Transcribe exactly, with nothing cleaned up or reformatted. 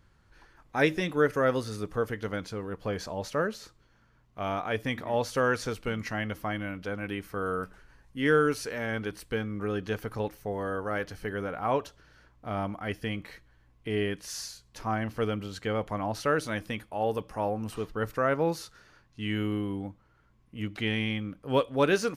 I think Rift Rivals is the perfect event to replace All-Stars. Uh, I think All-Stars has been trying to find an identity for years, and it's been really difficult for Riot to figure that out. Um, I think it's time for them to just give up on All-Stars, and I think all the problems with Rift Rivals, you you gain... What what isn't